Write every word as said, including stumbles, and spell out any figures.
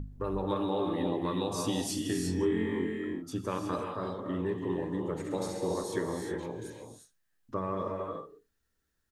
Ben, normalement, oui, normalement, si, si t'es doué, si t'as un, un, un inné, comme on dit, ben, je pense qu'il faut rassurer les gens. Ben,